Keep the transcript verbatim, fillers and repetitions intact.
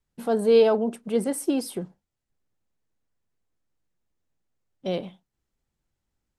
fazer algum tipo de exercício. É.